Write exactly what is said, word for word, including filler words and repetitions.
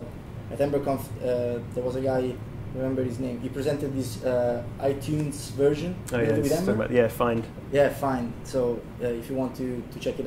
At EmberConf, uh, there was a guy, remember his name, he presented this uh, iTunes version oh, yeah, with Ember. About, yeah, Find. Yeah, Find. So uh, if you want to, to check it out.